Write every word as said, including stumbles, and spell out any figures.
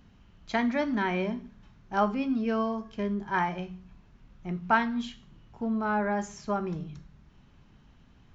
Chandran Nair, Alvin Yeo Khirn Hai and Punch Coomaraswamy